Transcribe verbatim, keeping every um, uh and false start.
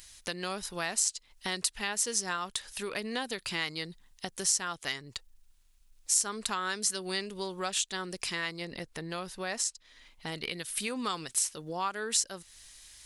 the northwest and passes out through another canyon at the south end. Sometimes the wind will rush down the canyon at the northwest, and in a few moments the waters of